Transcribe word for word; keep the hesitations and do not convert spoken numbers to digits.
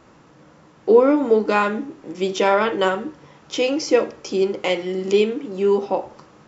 Arumugam Vijiaratnam Chng Seok Tin and Lim Yew Hock